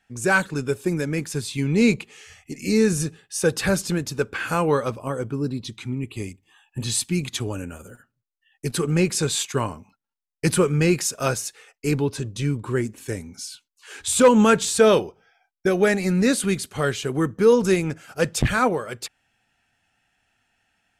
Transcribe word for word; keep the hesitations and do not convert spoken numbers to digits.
exactly the thing that makes us unique. It is a testament to the power of our ability to communicate and to speak to one another. It's what makes us strong. It's what makes us able to do great things. So much so that when in this week's Parsha, we're building a tower, a